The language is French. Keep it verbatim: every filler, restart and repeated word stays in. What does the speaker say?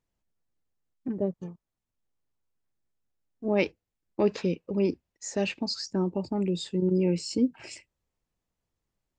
D'accord. Ouais, OK, oui, ça je pense que c'était important de le souligner aussi.